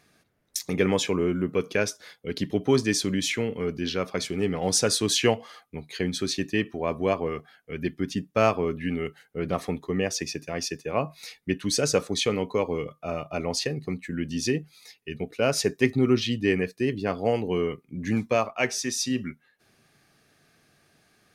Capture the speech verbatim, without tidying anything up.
également sur le, le podcast, euh, qui propose des solutions euh, déjà fractionnées, mais en s'associant, donc créer une société pour avoir euh, des petites parts euh, d'une, euh, d'un fonds de commerce, et cetera, et cetera. Mais tout ça, ça fonctionne encore euh, à, à l'ancienne, comme tu le disais. Et donc là, cette technologie des N F T vient rendre, euh, d'une part, accessible